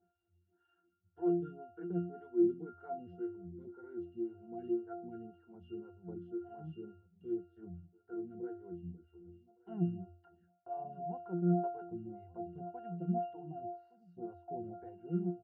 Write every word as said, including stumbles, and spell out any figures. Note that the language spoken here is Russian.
Просто препятствия любые, любой камушек, покрышки, малень, от маленьких машин, от больших машин. То есть это разнообразие очень большое. Мгм. А, вот как раз об этом мы и под подходим к тому, что у нас с скоро, опять же,